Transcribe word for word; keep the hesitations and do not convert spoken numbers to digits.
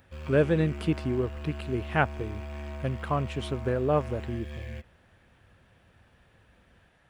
Levin and Kitty were particularly happy and conscious of their love that evening.